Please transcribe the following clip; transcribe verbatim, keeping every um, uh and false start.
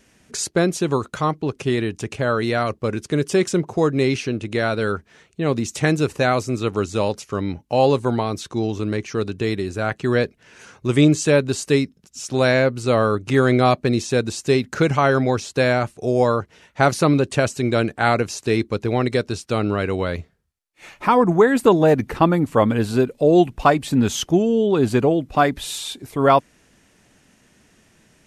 expensive or complicated to carry out, but it's going to take some coordination to gather, you know, these tens of thousands of results from all of Vermont's schools and make sure the data is accurate. Levine said the state's labs are gearing up, and he said the state could hire more staff or have some of the testing done out of state, but they want to get this done right away. Howard, where's the lead coming from? Is it old pipes in the school? Is it old pipes throughout?